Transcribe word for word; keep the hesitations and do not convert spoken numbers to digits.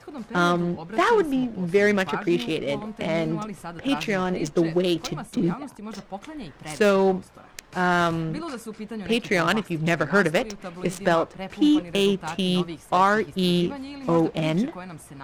Um, that would be very much appreciated, and Patreon is the way to do that. So, um, Patreon, if you've never heard of it, is spelled P A T R E O N.